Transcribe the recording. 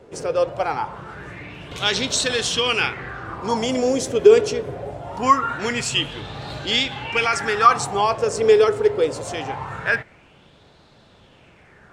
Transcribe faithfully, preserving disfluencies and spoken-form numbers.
Estadual do Paraná. A gente seleciona no mínimo um estudante por município e pelas melhores notas e melhor frequência, ou seja, é